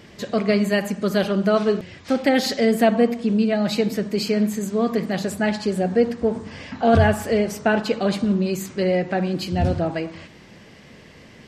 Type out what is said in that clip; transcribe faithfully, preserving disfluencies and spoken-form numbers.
organizacji pozarządowych. To też zabytki milion osiemset tysięcy złotych na szesnaście zabytków oraz wsparcie ośmiu miejsc pamięci narodowej.